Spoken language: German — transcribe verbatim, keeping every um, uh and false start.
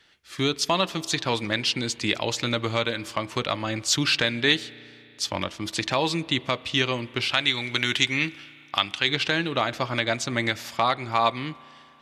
Für zweihundertfünfzigtausend Menschen ist die Ausländerbehörde in Frankfurt am Main zuständig. zweihundertfünfzigtausend, die Papiere und Bescheinigungen benötigen, Anträge stellen oder einfach eine ganze Menge Fragen haben.